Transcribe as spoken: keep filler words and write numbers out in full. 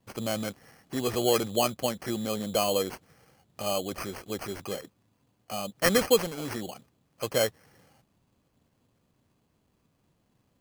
Amendment. He was awarded one point two million dollars, uh, which is which is great. Um, and this was an easy one, okay?